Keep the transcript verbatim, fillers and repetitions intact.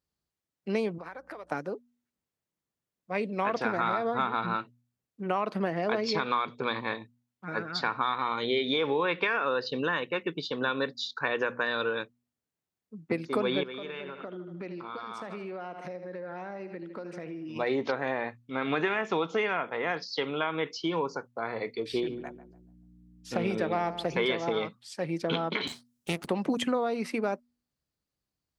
नहीं, भारत का बता दो। भाई नॉर्थ अच्छा, में है हाँ, हाँ, हाँ, भाई। हाँ। नॉर्थ में है भाई ये। अच्छा, नॉर्थ में है। हाँ। अच्छा, हाँ, हाँ, ये ये वो है क्या, अ, शिमला है क्या? क्योंकि शिमला मिर्च खाया जाता है और जी बिल्कुल वही वही बिल्कुल रहेगा। बिल्कुल बिल्कुल हाँ, सही बात है मेरे भाई, बिल्कुल सही। वही तो है। मैं मुझे मैं सोच ही रहा था यार, शिमला मिर्च ही हो सकता है क्योंकि शिमला। सही जवाब, हम्म, सही सही है, सही है। जवाब, सही जवाब। एक तुम पूछ लो भाई इसी बात।